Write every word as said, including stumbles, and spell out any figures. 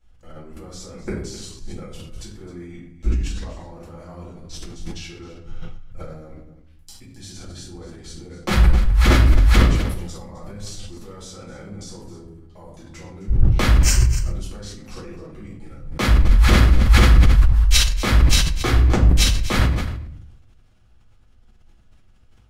And we've got certain bits, you know, particularly producers like Oliver Howard and Spencer Sugar. Um, this is how this is the way they used to do it. Something like this, with uh, certain elements of the of the drum loop, and just basically create a beat, you know.